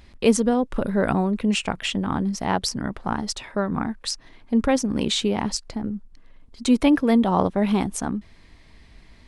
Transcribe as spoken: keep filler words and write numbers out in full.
Isabel put her own construction on his absent replies to her remarks, and presently she asked him, "Did you think Lynde Oliver handsome?"